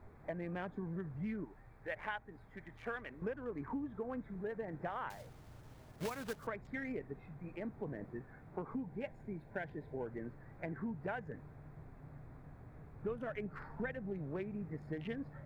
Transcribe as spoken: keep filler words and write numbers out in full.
and the amount of review that happens to determine literally who's going to live and die, what are the criteria that should be implemented for who gets these precious organs and who doesn't? Those are incredibly weighty decisions,